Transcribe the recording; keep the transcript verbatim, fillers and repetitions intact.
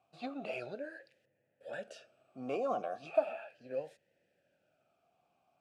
You nailing her? What? Nailing her? Yeah, you know.